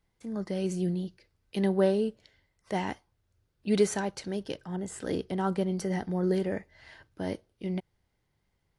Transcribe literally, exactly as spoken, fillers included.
single day is unique in a way that you decide to make it, honestly. And I'll get into that more later. But you're